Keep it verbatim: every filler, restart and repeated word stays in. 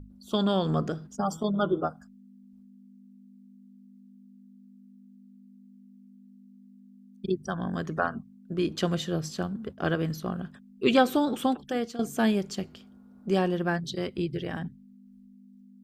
Sonu olmadı. Sen sonuna bir bak. İyi tamam hadi ben bir çamaşır asacağım. Bir ara beni sonra. Ya son son kutuya çalışsan yetecek. Diğerleri bence iyidir yani.